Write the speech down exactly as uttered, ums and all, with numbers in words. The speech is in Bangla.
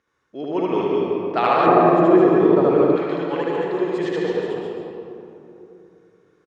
ও বলল, তারা